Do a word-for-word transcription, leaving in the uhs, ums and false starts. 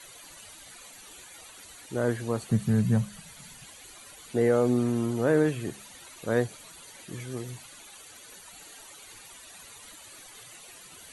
Là, je vois ce que tu veux dire. Mais euh, ouais, ouais, j'ai... Ouais. Je...